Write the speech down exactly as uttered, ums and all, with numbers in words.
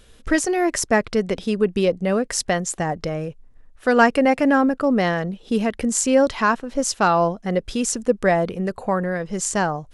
Prisoner expected that he would be at no expense that day, for like an economical man, he had concealed half of his fowl and a piece of the bread in the corner of his cell.